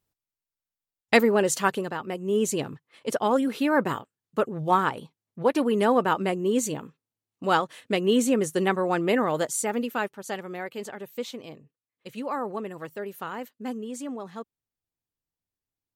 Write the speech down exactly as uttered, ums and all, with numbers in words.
Everyone is talking about magnesium. It's all you hear about. But why? What do we know about magnesium? Well, magnesium is the number one mineral that seventy-five percent of Americans are deficient in. If you are a woman over thirty-five, magnesium will help.